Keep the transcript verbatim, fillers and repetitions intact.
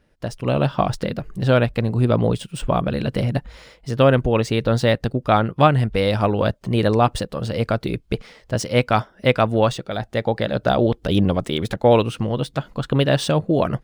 tästä tulee olemaan haasteita. Ja se on ehkä niin kuin hyvä muistutus vaan välillä tehdä. Ja se toinen puoli siitä on se, että kukaan vanhempi ei halua, että niiden lapset on se eka tyyppi tai se eka, eka vuosi, joka lähtee kokeilemaan jotain uutta innovatiivista koulutusmuutosta, koska mitä jos se on huono?